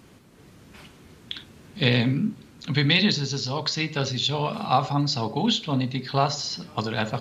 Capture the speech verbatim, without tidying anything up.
Ähm, bei mir war es so gewesen, dass ich schon Anfang August, als ich die Klasse, oder einfach